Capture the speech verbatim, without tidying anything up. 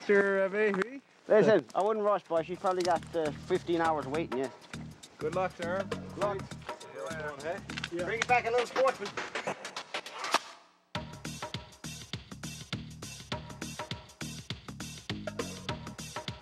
Mister Mayhew. Listen, I wouldn't rush, boy. She's probably got uh, fifteen hours waiting yet. Good luck, sir. Good luck. Yeah. Yeah. Bring it back a little sportsman.